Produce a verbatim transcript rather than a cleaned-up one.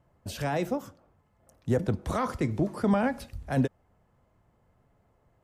Schrijver, je hebt een prachtig boek gemaakt en de